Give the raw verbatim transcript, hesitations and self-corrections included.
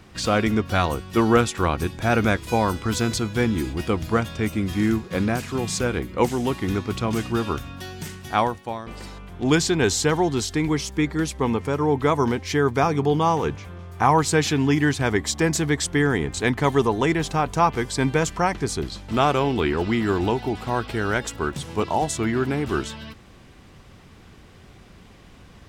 Exciting the palate, the restaurant at Patamac Farm presents a venue with a breathtaking view and natural setting overlooking the Potomac River. Our farms. Listen as several distinguished speakers from the federal government share valuable knowledge. Our session leaders have extensive experience and cover the latest hot topics and best practices. Not only are we your local car care experts, but also your neighbors.